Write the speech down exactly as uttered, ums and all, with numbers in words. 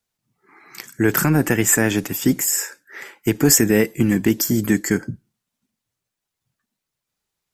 Le train d'atterrissage était fixe et possédait une béquille de queue.